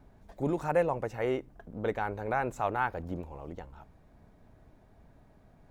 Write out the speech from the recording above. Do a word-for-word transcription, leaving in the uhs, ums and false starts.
คุณลูกค้าได้ลองไปใช้บริการทางด้านซาวน่ากับยิมของเราหรือยังครับ